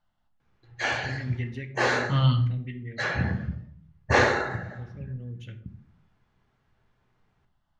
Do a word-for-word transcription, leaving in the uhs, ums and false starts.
Tam gelecek mi? Hmm. Tam bilmiyorum. Bakalım ne olacak.